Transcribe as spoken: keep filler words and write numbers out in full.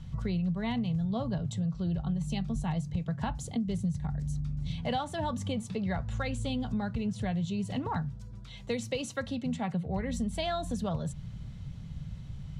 creating a brand name and logo to include on the sample-sized paper cups and business cards. It also helps kids figure out pricing, marketing strategies, and more. There's space for keeping track of orders and sales, as well as